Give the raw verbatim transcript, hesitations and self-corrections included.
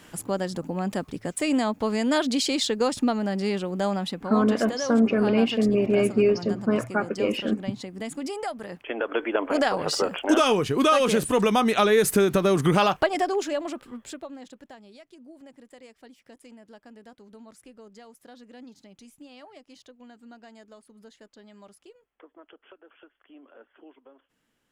składać dokumenty aplikacyjne, opowie nasz dzisiejszy gość. Mamy nadzieję, że udało nam się połączyć. Tadeusz Puchana, rzecznik prasowy Komendanta Miejskiego Oddziału Straży Granicznej w Gdańsku. Dzień dobry. Dzień dobry, witam Państwa. Udało się. Udało się, udało tak się jest. z problemami, ale jest Tadeusz Gruchala. Panie Tadeuszu, ja może przypomnę jeszcze pytanie. Jakie główne kryteria kwalifikacyjne dla kandydatów do Morskiego Oddziału Straży Granicznej? Czy istnieją jakieś szczególne wymagania dla osób z doświadczeniem morskim? To znaczy przede wszystkim służbę